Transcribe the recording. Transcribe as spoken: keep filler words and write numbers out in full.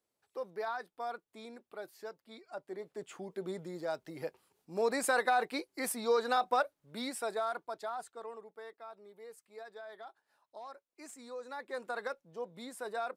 तो ब्याज पर तीन प्रतिशत की अतिरिक्त छूट भी दी जाती है। मोदी सरकार की इस योजना पर बीस हजार पचास करोड़ रुपए का निवेश किया जाएगा और इस योजना के अंतर्गत जो बीस हजार